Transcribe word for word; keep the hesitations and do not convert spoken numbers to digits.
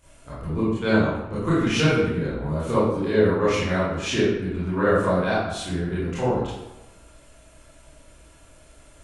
I looked down, but quickly shut it again when I felt the air rushing out of the ship into the rarefied atmosphere in a torrent.